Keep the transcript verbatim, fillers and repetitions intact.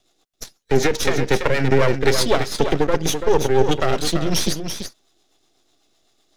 L'esercente prende altresì atto che dovrà disporre o dotarsi di un sistema